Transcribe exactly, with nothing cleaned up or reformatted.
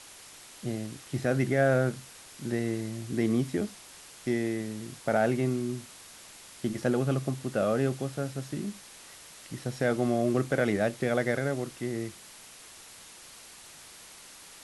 Eh, quizás diría de, de inicios que para alguien que quizás le gustan los computadores o cosas así, quizás sea como un golpe de realidad llegar a la carrera porque